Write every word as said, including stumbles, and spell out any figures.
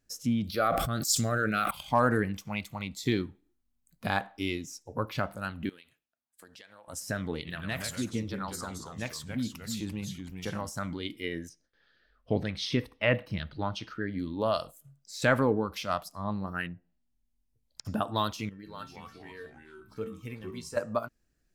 the Job Hunt Smarter, Not Harder in twenty twenty-two. That is a workshop that I'm doing for General Assembly. Now, next week in General Assembly, next week, excuse me, General Assembly is holding Shift Ed Camp, Launch a Career You Love. Several workshops online about launching, relaunching a career, including hitting the reset button